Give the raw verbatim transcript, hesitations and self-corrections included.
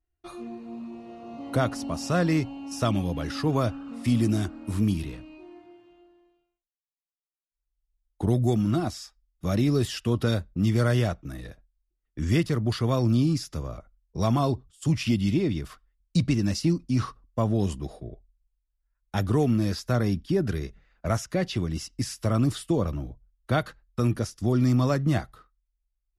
Как спасали самого большого филина в мире. Кругом нас творилось что-то невероятное. Ветер бушевал неистово, ломал сучья деревьев и переносил их по воздуху. Огромные старые кедры раскачивались из стороны в сторону, как тонкоствольный молодняк.